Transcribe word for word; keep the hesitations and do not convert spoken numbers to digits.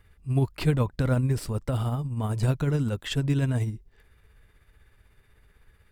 मुख्य डॉक्टरांनी स्वतः माझ्याकडं लक्ष दिलं नाही.